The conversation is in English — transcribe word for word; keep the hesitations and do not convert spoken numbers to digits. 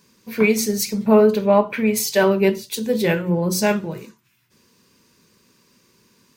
The Priests is composed of all priests delegates to the General Assembly.